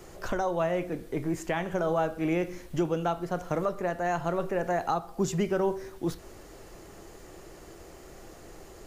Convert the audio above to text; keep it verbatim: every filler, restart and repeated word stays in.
खड़ा हुआ है, एक एक स्टैंड खड़ा हुआ है आपके लिए, जो बंदा आपके साथ हर वक्त रहता है, हर वक्त रहता है, आप कुछ भी करो उस